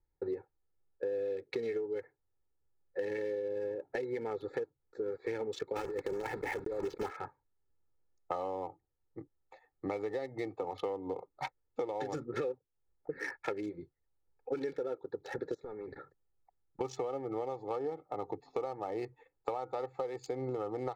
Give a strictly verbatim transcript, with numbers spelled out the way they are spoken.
آه كيني روبر، آه اي معزوفات فيها موسيقى هاديه كان الواحد بيحب يقعد يسمعها. اه مزاجك انت ما شاء الله طول عمرك حبيبي. قول لي انت بقى كنت بتحب تسمع مين؟ بص، وانا من وانا صغير انا كنت طالع مع ايه، طبعا انت عارف فرق السن اللي ما بيننا